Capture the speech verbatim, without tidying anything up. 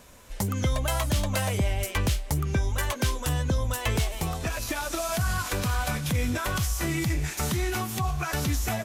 Numa, numa, yeah. Numa, numa, numa, yeah. Pra te adorar, para que nasci. Se não for pra te ser